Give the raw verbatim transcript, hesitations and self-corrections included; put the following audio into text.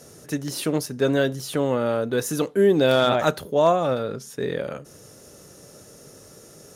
cette édition, cette dernière édition euh, de la saison un euh, ouais. à trois, euh, c'est... Euh...